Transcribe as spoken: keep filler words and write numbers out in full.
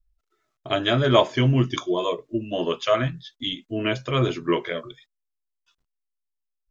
Añade la opción multijugador, un modo challenge y un extra desbloqueable.